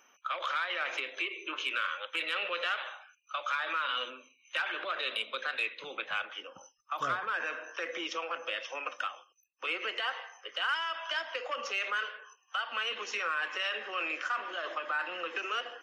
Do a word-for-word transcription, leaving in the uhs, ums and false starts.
เขาขายยาเสพติดอยู่ขี้หน้าเป็นยังบ่จับเขาขายมาจับหรือว่าเดี๋ยวนี้บ่ท่านได้โทรไปถามพี่น้องเขาขายมาแต่แต่ปีสองพันแปด สองพันเก้าบ่เห็นไปจับไปจับจับแต่คนเสพมันตับไหมผู้เสียหายแจ้งผู้นี้ค้ำเอื้อยข่อยบาทนึงจนหมด